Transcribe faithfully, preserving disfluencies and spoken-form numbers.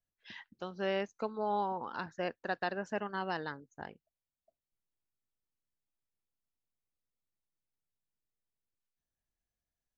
Entonces, como hacer, tratar de hacer una balanza ahí.